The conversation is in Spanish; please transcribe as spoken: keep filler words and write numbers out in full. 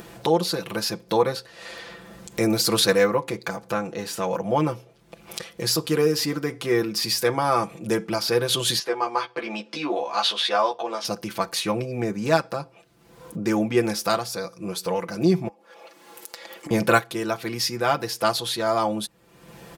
catorce receptores en nuestro cerebro que captan esta hormona. Esto quiere decir de que el sistema del placer es un sistema más primitivo, asociado con la satisfacción inmediata de un bienestar hacia nuestro organismo, mientras que la felicidad está asociada a un